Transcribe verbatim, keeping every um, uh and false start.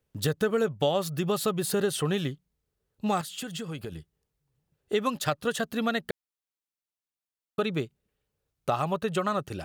ଯେତେବେଳେ ବସ୍ ଦିବସ ବିଷୟରେ ଶୁଣିଲି, ମୁଁ ଆଶ୍ଚର୍ଯ୍ୟ ହୋଇଗଲି, ଏବଂ ଛାତ୍ରଛାତ୍ରୀମାନେ କରିବେ ତାହା ମୋତେ ଜଣା ନଥିଲା।